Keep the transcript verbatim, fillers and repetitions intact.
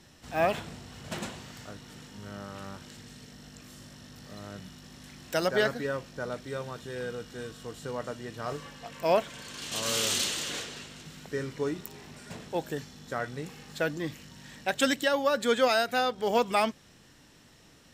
R? Tilapia tilapia tilapia মাছের হচ্ছে সর্ষে বাটা দিয়ে ঝাল और और तेल कोई ओके चाटनी चाटनी एक्चुअली क्या हुआ जो जो आया था बहुत नाम